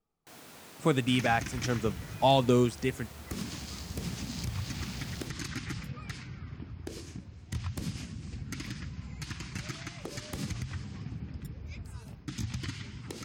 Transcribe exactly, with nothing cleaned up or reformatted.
for the D-backs in terms of all those different.